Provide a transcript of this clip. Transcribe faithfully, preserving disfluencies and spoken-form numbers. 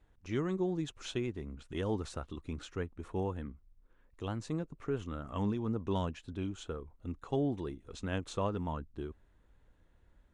During all these proceedings the elder sat looking straight before him, glancing at the prisoner only when obliged to do so, and coldly, as an outsider might do.